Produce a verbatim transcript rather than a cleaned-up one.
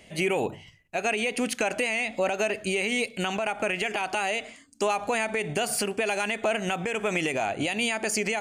Zero. अगर ये choose करते हैं और अगर यही नंबर आपका रिजल्ट आता है तो आपको यहाँ पे दस रुपये लगाने पर नब्बे रुपये मिलेगा, यानी यहाँ पे सीधे